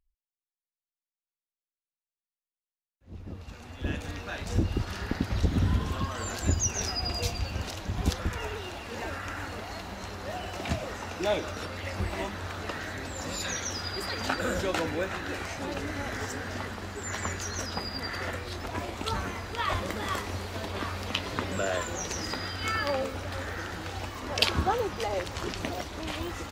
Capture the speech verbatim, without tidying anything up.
No. Come on. Good job on, boy. Bad. Oh.